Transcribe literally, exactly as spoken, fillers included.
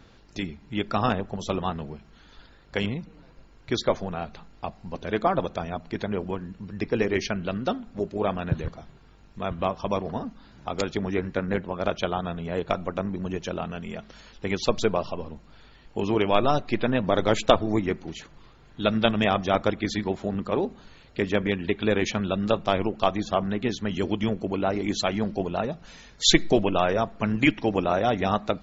जी ये कहां है, को मुसलमान हुए, कहीं किसका फोन आया था, आप बताए, रिकॉर्ड बताएं आप कितने, वो डिक्लेरेशन लंदन, वो पूरा मैंने देखा, मैं बाखबर हूं, अगरचे मुझे इंटरनेट वगैरह चलाना नहीं है, एक आध बटन भी मुझे चलाना नहीं है, लेकिन सबसे बाखबर हूं। हुजूर वाला कितने बरगश्ता हुए ये पूछो, लंदन में आप जाकर किसी को फोन करो कि जब ये डिक्लेरेशन लंदन ताहिरुल कादी साहब ने कि इसमें यहूदियों को बुलाया, ईसाइयों को बुलाया, सिख को बुलाया, पंडित को बुलाया, यहां तक